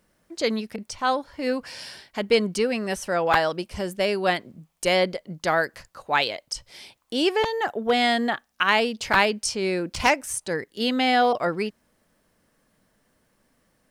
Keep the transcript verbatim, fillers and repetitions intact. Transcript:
And you could tell who had been doing this for a while because they went dead dark quiet. Even when I tried to text or email or reach